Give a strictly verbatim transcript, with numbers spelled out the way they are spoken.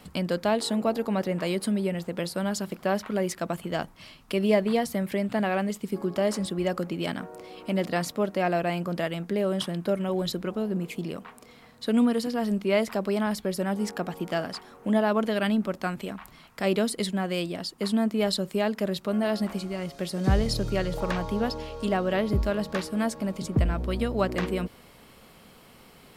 En total, son cuatro coma treinta y ocho millones de personas afectadas por la discapacidad, que día a día se enfrentan a grandes dificultades en su vida cotidiana, en el transporte a la hora de encontrar empleo, en su entorno o en su propio domicilio. Son numerosas las entidades que apoyan a las personas discapacitadas, una labor de gran importancia. Kairos es una de ellas. Es una entidad social que responde a las necesidades personales, sociales, formativas y laborales de todas las personas que necesitan apoyo o atención.